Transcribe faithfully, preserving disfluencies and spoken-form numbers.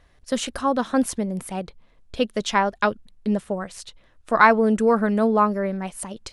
So she called a huntsman and said, "Take the child out in the forest, for I will endure her no longer in my sight."